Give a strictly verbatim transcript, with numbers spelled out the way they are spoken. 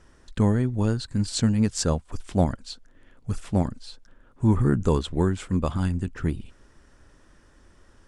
Dore was concerning itself with Florence, with Florence, who heard those words from behind the tree.